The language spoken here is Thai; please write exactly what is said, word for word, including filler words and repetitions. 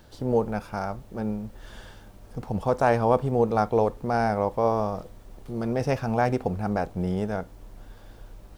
พี่มุดนะครับมันคือผมเข้าใจเขาว่าพี่มุดรักรถมากแล้วก็มันไม่ใช่ครั้งแรกที่ผมทำแบบนี้แต่